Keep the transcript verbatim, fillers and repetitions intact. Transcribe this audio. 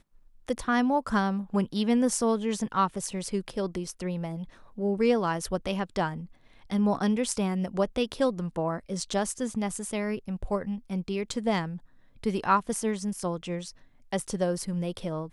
The time will come when even the soldiers and officers who killed these three men will realize what they have done, and will understand that what they killed them for is just as necessary, important, and dear to them, to the officers and soldiers, as to those whom they killed.